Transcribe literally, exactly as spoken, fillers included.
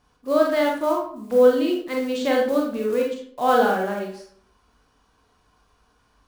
Go therefore boldly, and we shall both be rich all our lives.